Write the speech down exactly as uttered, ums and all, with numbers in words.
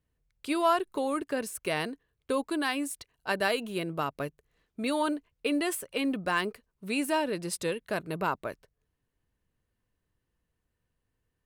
Q R code کَر scan tokenized ادٲیگین باپتھ میون اِنٛڈس اِنٛڈ بیٚنٛک ویٖزا ریجسٹر کرنہٕ باپتھ۔